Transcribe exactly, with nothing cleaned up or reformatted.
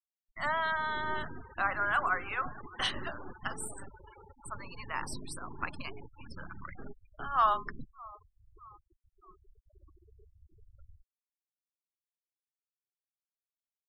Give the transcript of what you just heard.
Uh, I don't know, are you? That's something you need to ask yourself. I can't answer that for you. Oh,